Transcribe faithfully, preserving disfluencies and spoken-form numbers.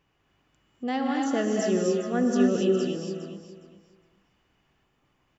nine one seven zero one zero eight zero.